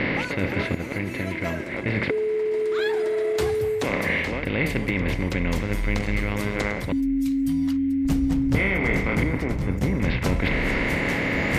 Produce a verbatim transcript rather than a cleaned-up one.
Surface of the printing drum. Physics. The laser beam is moving over the printing drum. Yeah, wait, but the beam is focused.